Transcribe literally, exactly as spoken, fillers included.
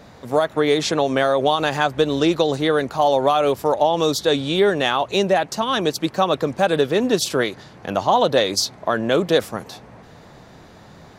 Recreational marijuana have been legal here in Colorado for almost a year now. In that time, it's become a competitive industry, and the holidays are no different.